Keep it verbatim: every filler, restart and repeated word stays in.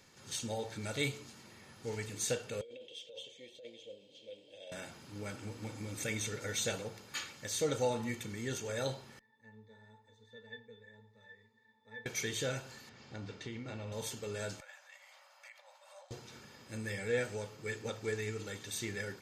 a small committee where we can sit down and discuss a few things when when uh, when, when, when things are, are set up. It's sort of all new to me as well. And uh, as I said, I'd be led by, by Patricia and the team, and I'll also be led by the people involved in the area, what way, what way they would like to see their